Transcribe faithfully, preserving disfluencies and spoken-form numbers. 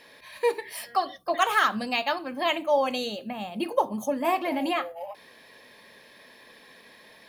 กูกูก็ถามมึงไงก็มึงเป็นเพื่อนกูนี่แหมนี่กูบอกมึงคนแรกเลยนะเนี่ย